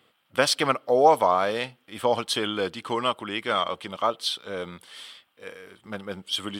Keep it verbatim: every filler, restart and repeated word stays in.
Hvad skal man overveje i forhold til de kunder og kollegaer og generelt, øh, man, man selvfølgelig